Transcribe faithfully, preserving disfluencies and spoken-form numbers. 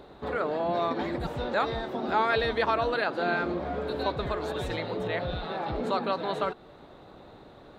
Prøve å... Ja. ja, eller vi har allerede fått en forhåndsbestilling på tre. Så akkurat nå så har